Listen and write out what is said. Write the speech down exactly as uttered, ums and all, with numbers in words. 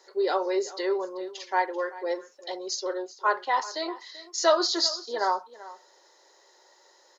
we always do when we try to work with any sort of podcasting. So it was just, you know,